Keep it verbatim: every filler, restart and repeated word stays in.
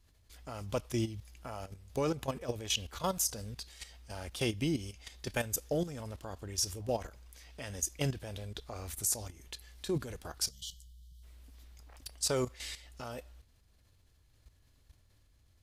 Uh, but the uh, boiling point elevation constant, uh, K B, depends only on the properties of the water and is independent of the solute, to a good approximation. So uh,